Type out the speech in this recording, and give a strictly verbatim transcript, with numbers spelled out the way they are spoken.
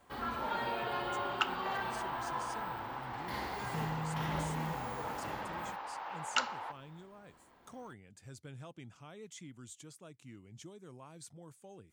And simplifying your life. Corient has been helping high achievers just like you enjoy their lives more fully.